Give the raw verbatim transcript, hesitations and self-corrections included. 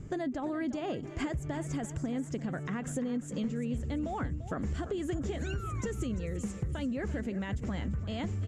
than a dollar a day. Pets Best has plans to cover accidents, injuries, and more, from puppies and kittens to seniors. Find your perfect match plan and